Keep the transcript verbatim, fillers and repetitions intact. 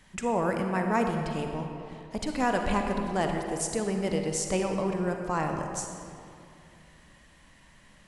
drawer in my writing table, I took out a packet of letters that still emitted a stale odor of violets.